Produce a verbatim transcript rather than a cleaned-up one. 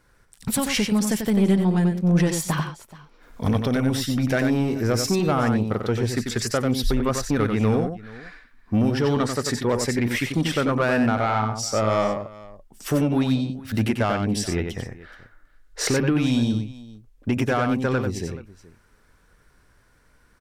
Co všechno se v ten jeden moment může stát? Ono to nemusí být ani zasnívání, protože si představím svoji vlastní rodinu. Můžou nastat situace, kdy všichni členové naráz fungují v digitálním světě. Sledují digitální televizi.